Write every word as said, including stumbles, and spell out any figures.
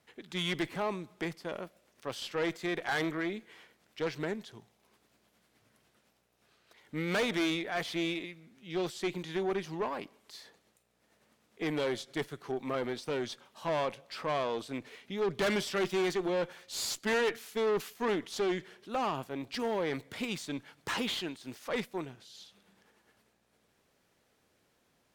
Do you become bitter, frustrated, angry, judgmental? Maybe, actually, you're seeking to do what is right in those difficult moments, those hard trials, and you're demonstrating, as it were, spirit-filled fruit, so love and joy and peace and patience and faithfulness.